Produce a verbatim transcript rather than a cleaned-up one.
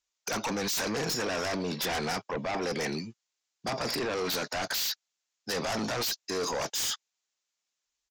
A començaments de l'edat mitjana, probablement, va patir els atacs de vàndals i de gots.